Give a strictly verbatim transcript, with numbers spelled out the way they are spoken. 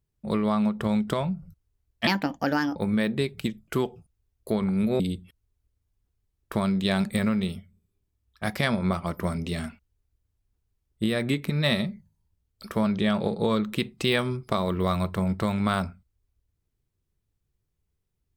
olwango tong tong, ento olwango omedde ki tuk kun ngui twon dyang enoni. Akem omako twon dyang. I agikine, twon dyang ool ki tim pa olwango tong tong man.